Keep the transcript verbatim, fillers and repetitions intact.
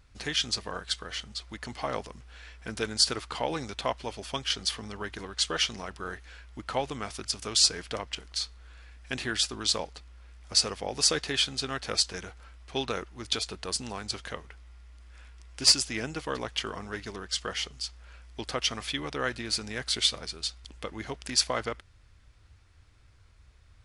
representations of our expressions, we compile them, and then instead of calling the top-level functions from the regular expression library, we call the methods of those saved objects. And here's the result, a set of all the citations in our test data pulled out with just a dozen lines of code. This is the end of our lecture on regular expressions. We'll touch on a few other ideas in the exercises, but we hope these five episodes